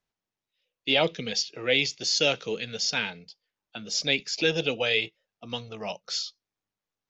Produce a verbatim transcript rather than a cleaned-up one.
The alchemist erased the circle in the sand, and the snake slithered away among the rocks.